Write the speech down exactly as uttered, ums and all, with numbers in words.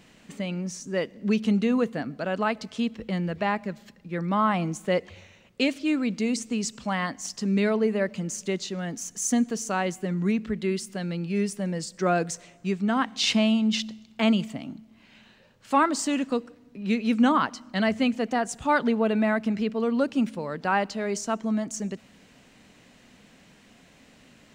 things that we can do with them. But I'd like to keep in the back of your minds that if you reduce these plants to merely their constituents, synthesize them, reproduce them, and use them as drugs, you've not changed anything. Pharmaceutical, you, you've not. And I think that that's partly what American people are looking for, dietary supplements and